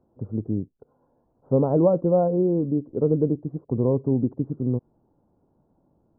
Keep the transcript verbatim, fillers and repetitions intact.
تفلتيه. فمع الوقت بقى إيه بيك الراجل ده بيكتشف قدراته وبيكتشف إنه